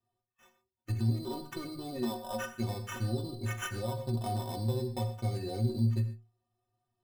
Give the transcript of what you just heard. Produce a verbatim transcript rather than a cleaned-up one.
Die Blutentzündung nach Aspiration ist schwer von einer anderen bakteriellen Infektion